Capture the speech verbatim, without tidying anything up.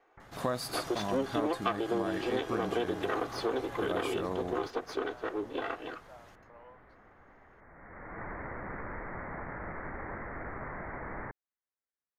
Quest on how to make my apron jig that I show.